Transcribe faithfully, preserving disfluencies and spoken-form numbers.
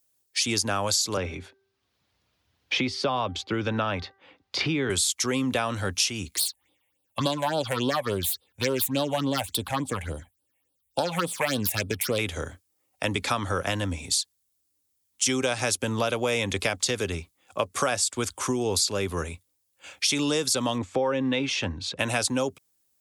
She is now a slave. She sobs through the night. Tears stream down her cheeks. Among all her lovers, there is no one left to comfort her. All her friends have betrayed her and become her enemies. Judah has been led away into captivity, oppressed with cruel slavery. She lives among foreign nations and has no